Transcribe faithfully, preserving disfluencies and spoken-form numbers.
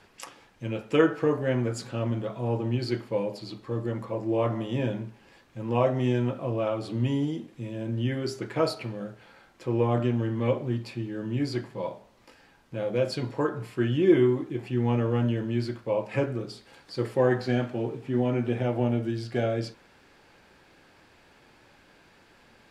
And a third program that's common to all the music vaults is a program called LogMeIn. And LogMeIn allows me and you as the customer to log in remotely to your music vault. Now that's important for you if you want to run your music vault headless. So for example, if you wanted to have one of these guys